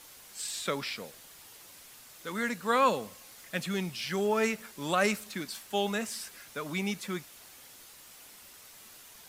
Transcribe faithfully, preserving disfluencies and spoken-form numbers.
social. That we are to grow and to enjoy life to its fullness, that we need to